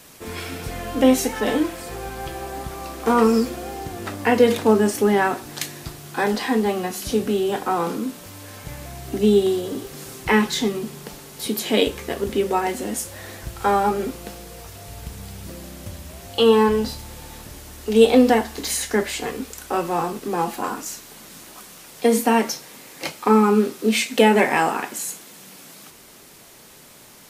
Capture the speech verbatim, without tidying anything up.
basically, um, I did pull this layout intending this to be um, the action to take that would be wisest. Um, and the in-depth description of um, Malphas is that um, you should gather allies.